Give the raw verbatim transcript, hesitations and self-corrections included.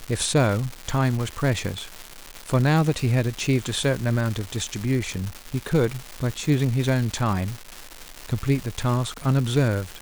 If so, time was precious, for now that he had achieved a certain amount of distribution, he could, by choosing his own time, complete the task unobserved.